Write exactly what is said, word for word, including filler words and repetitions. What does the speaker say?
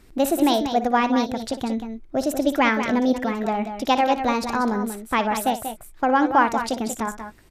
This is made with the white meat of chicken, which is to be ground in a meat grinder, together with blanched almonds, five or six, for one quart of chicken stock.